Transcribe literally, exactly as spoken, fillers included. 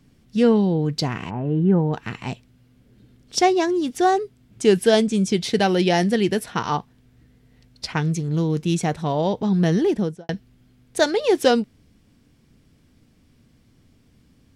又窄又矮。山羊一钻就钻进去，吃到了园子里的草。长颈鹿低下头往门里头钻，怎么也钻不